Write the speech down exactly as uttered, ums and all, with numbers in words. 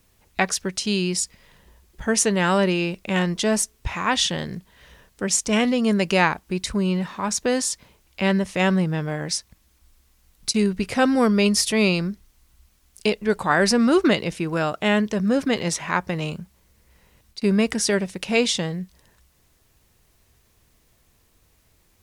expertise, personality, and just passion for standing in the gap between hospice and the family members. To become more mainstream, it requires a movement, if you will, and the movement is happening. To make a certification,